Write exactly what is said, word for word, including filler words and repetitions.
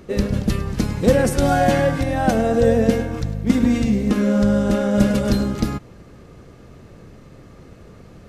Eres dueña de mi vida.